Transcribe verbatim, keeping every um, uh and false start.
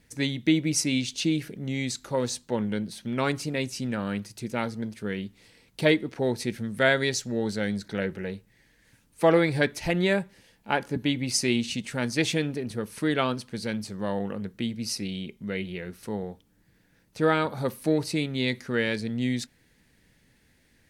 The B B C's chief news correspondent from nineteen eighty-nine to two thousand three, Kate reported from various war zones globally. Following her tenure at the B B C, she transitioned into a freelance presenter role on the B B C Radio four. Throughout her fourteen-year career as a news